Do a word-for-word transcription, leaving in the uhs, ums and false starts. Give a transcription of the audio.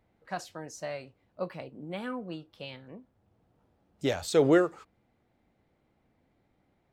customers say, okay, now we can? Yeah, so we're